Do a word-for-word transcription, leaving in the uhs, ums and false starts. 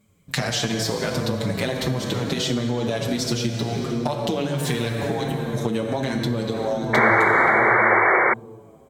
carsharing szolgáltató, akinek elektromos töltési megoldást biztosítunk. Attól nem félek, hogy, hogy a magántulajdonú autók